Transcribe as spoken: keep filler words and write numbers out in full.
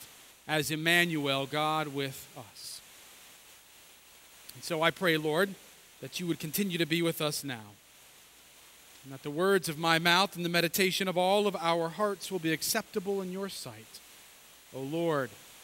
as Emmanuel, God with us. And so I pray, Lord, that you would continue to be with us now, and that the words of my mouth and the meditation of all of our hearts will be acceptable in your sight, O Lord,